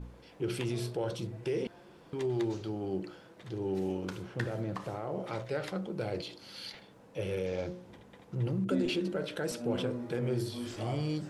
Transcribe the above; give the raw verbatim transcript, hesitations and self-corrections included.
Eu fiz esporte desde do, do, do, do fundamental até a faculdade. É, nunca deixei de praticar esporte, até meus vinte